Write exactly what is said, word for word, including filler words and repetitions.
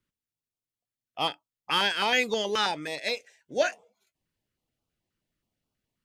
I I, I ain't gonna lie, man. Hey, what?